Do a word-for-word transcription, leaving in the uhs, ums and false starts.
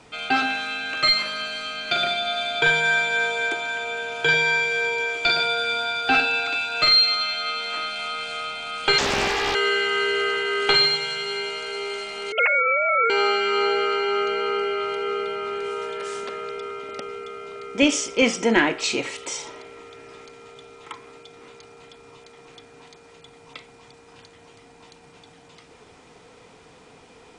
This is the night shift.